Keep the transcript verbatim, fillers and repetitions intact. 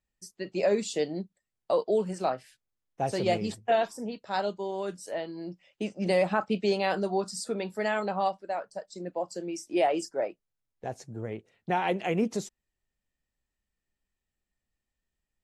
the, the ocean all his life. That's so yeah, amazing. He surfs and he paddleboards, and he's, you know, happy being out in the water swimming for an hour and a half without touching the bottom. He's yeah, he's great. That's great. Now I, I need to